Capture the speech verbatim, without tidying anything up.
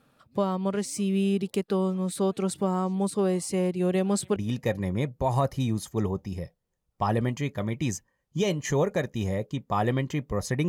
podamos recibir y que todos nosotros podamos obedecer y oremos por deal करने में बहुत ही useful होती है। पार्लियामेंट्री कमिटीज ये इंश्योर करती है कि पार्लियामेंट्री प्रोसीडिंग